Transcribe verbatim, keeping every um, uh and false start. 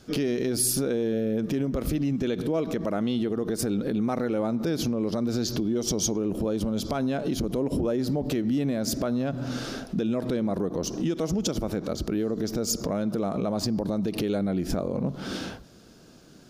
que es, eh, tiene un perfil intelectual que para mí yo creo que es el, el más relevante, es uno de los grandes estudiosos sobre el judaísmo en España y sobre todo el judaísmo que viene a España del norte de Marruecos. Y otras muchas facetas, pero yo creo que esta es probablemente la, la más importante que él ha analizado, ¿no?